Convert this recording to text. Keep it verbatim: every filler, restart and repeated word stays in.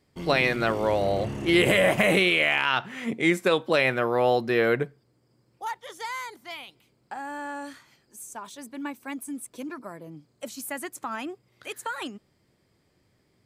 playing the role. Yeah, yeah. He's still playing the role, dude. What does Anne think? Uh, Sasha's been my friend since kindergarten. If she says it's fine, it's fine.